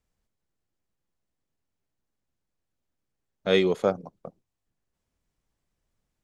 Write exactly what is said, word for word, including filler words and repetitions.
ايوه فاهمك.